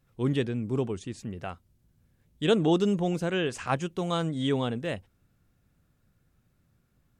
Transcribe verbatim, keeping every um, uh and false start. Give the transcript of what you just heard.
언제든 물어볼 수 있습니다. 이런 모든 봉사를 사 주 동안 이용하는데